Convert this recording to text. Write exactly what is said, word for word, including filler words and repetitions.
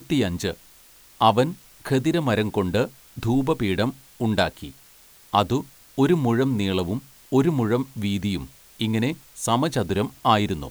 ഇരുപത്തിയഞ്ച് അവൻ ഖദിരമരം കൊണ്ട് ധൂപപീഠം ഉണ്ടാക്കി. അതു ഒരു മുഴം നീളവും ഒരു മുഴം വീതിയും ഇങ്ങനെ സമചതുരം ആയിരുന്നു.